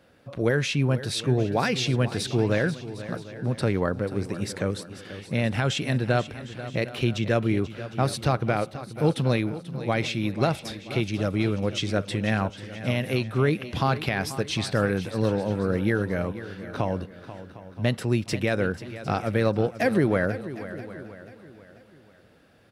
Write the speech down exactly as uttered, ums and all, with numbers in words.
where she went to school, why she went to school there. I won't tell you where, but it was the East Coast, and how she ended up at K G W. I also talk about ultimately why she left K G W and what she's up to now, and a great podcast that she started a little over a year ago called Mentally Together, uh, available everywhere.